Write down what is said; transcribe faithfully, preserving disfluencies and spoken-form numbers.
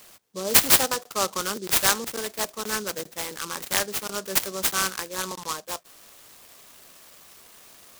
باعث می‌شود کارکنان بیشتر مشارکت کنند و بهترین عملکردشان را داشته باشند. اگر ما مؤدب